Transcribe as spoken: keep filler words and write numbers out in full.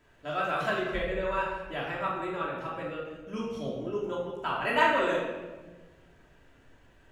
แล้วก็สามารถรีเควสได้ด้วยว่าอยากให้ผ้าปูที่นอนเนี่ยพับเป็นรูปผงรูปนกรูปเต่าอะไรได้หมดเลย